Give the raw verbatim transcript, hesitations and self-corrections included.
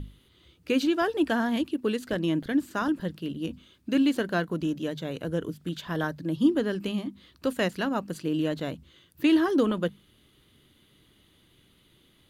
केजरीवाल ने कहा है कि पुलिस का नियंत्रण साल भर के लिए दिल्ली सरकार को दे दिया जाए। अगर उस बीच हालात नहीं बदलते हैं तो फैसला वापस ले लिया जाए। फिलहाल दोनों